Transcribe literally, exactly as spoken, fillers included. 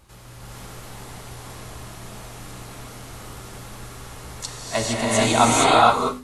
As you can see, I'm